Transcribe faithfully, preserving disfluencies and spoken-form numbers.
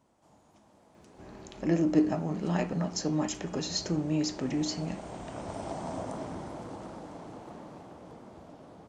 A little bit I won't lie, but not so much because it's still me who's producing it.